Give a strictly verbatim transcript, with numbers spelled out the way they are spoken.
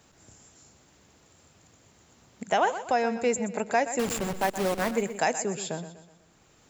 давай поем песню про катюшу выходила на берег катюша